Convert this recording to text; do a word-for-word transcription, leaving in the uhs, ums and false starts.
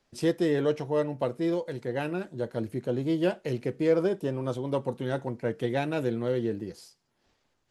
El siete y el ocho juegan un partido, el que gana ya califica a liguilla, el que pierde tiene una segunda oportunidad contra el que gana del nueve y el diez.